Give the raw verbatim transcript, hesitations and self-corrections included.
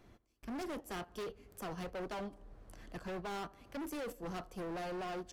咁呢個集結就係暴動。嗱，佢話咁只要符合條例內